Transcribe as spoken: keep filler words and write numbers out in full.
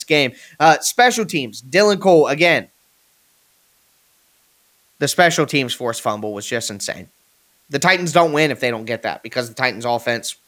game. Uh, special teams, Dylan Cole, again. The special teams forced fumble was just insane. The Titans don't win if they don't get that because the Titans offense